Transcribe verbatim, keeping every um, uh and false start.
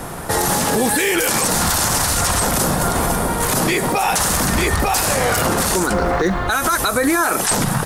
¡Fusilen! ¡Disparen! ¡Disparen! Comandante. ¡A, a pelear!